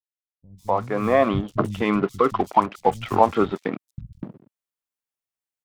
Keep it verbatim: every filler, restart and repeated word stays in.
Wagner Nanny became the focal point of Toronto's events.